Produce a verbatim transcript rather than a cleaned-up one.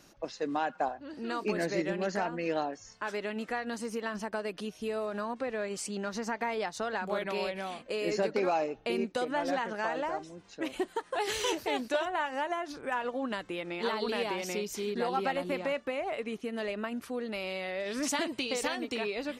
o se mata. No, pues y nos Verónica, hicimos amigas. A Verónica no sé si la han sacado de quicio o no, pero si no se saca ella sola. Bueno, porque, bueno. Eh, Eso te iba a decir. En todas no las galas, en todas las galas alguna tiene. La alguna lía, tiene. Sí, sí, Luego lía, aparece Pepe diciéndole mindfulness. Santi, Santi. Eso,